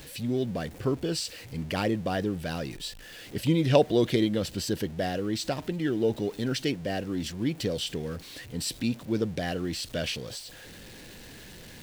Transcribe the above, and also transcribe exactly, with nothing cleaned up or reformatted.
fueled by purpose and guided by their values. If you need help locating a specific battery, stop into your local Interstate Batteries retail store and speak with a battery specialist.